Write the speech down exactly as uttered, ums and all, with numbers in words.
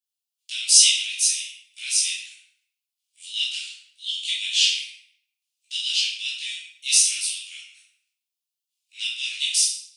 Там семь рыцарей, разведка. В латах, луки большие. Доложи Батыю и сразу обратно. Напарникс.